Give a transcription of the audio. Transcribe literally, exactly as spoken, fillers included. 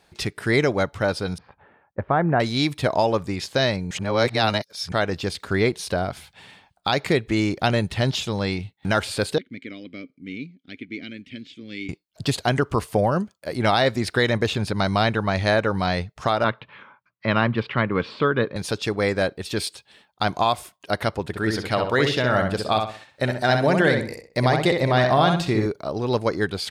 to create a web presence, if I'm naive to all of these things, you know, again, try to just create stuff, I could be unintentionally narcissistic, make it all about me. I could be unintentionally just underperform. You know, I have these great ambitions in my mind or my head or my product, and I'm just trying to assert it in such a way that it's just, I'm off a couple degrees, degrees of calibration, calibration or I'm just off. And, and I'm wondering, am I get, am I on to a little of what you're describing?